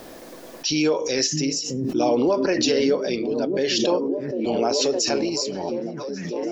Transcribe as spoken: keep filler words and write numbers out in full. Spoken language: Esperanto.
Tio estis la unua preĝejo en Budapeŝto dum la socialismo.